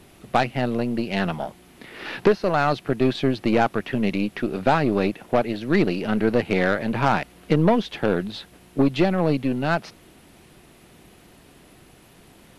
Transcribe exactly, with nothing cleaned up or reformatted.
by handling the animal. This allows producers the opportunity to evaluate what is really under the hair and hide. In most herds, we generally do not